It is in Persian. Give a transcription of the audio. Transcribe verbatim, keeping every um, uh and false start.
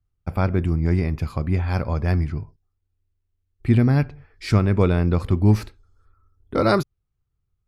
سفر به دنیای انتخابی هر آدمی رو. پیرمرد شانه بالا انداخت و گفت دارم